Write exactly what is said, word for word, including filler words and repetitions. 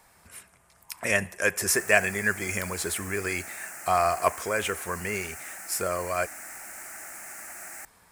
And uh, to sit down and interview him was just really uh, a pleasure for me. So. Uh,